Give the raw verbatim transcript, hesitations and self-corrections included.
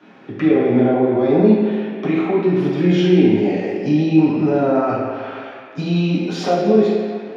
Первой мировой войны приходит в движение. И, и с одной стороны,